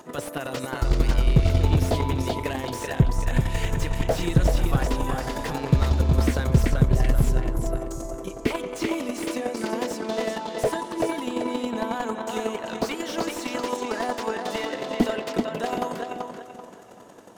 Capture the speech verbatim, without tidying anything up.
по сторонам, и мы с ними не играемся. Где пути расхватывать, кому надо, пусть сами справляются. И эти листья на земле, сотни линий на руке, я вижу силуэт в воде, только да.